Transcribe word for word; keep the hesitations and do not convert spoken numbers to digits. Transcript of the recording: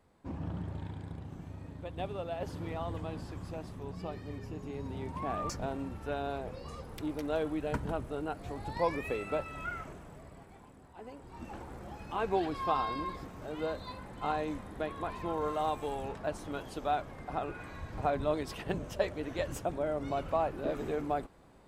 But nevertheless, we are the most successful cycling city in the U K, and uh, even though we don't have the natural topography, but I think I've always found that I make much more reliable estimates about how, how long it's going to take me to get somewhere on my bike than ever doing my